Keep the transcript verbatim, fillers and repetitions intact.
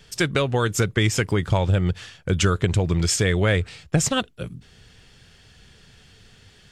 Did billboards that basically called him a jerk and told him to stay away. That's not... Uh,